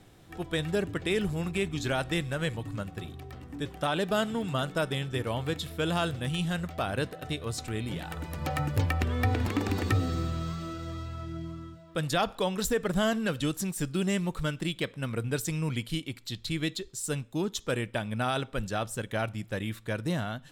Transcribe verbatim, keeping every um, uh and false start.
ਭੁਪਿੰਦਰ ਪਟੇਲ ਹੋਣਗੇ ਗੁਜਰਾਤ ਦੇ ਨਵੇਂ ਮੁੱਖ ਮੰਤਰੀ ਤੇ ਤਾਲਿਬਾਨ ਨੂੰ ਮਾਨਤਾ ਦੇਣ ਦੇ ਰੌਂਅ ਵਿੱਚ ਫਿਲਹਾਲ ਨਹੀਂ ਹਨ ਭਾਰਤ ਅਤੇ ਆਸਟ੍ਰੇਲੀਆ। ਪੰਜਾਬ ਕਾਂਗਰਸ ਦੇ ਪ੍ਰਧਾਨ ਨਵਜੋਤ ਸਿੰਘ ਸਿੱਧੂ ਨੇ ਮੁੱਖ ਮੰਤਰੀ ਕੈਪਟਨ ਅਮਰਿੰਦਰ ਸਿੰਘ ਨੂੰ ਲਿਖੀ ਇੱਕ ਚਿੱਠੀ ਵਿੱਚ ਸੰਕੋਚ ਭਰੇ ਢੰਗ ਨਾਲ ਪੰਜਾਬ ਸਰਕਾਰ ਦੀ ਤਾਰੀਫ ਕਰਦਿਆਂ